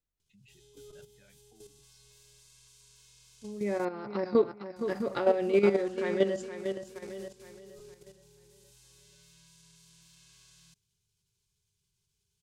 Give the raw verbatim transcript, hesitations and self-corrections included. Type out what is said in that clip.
with them going forwards. Oh yeah, I hope, I hope, I hope our new Prime Minister, Prime Minister, Prime Minister, Prime Minister.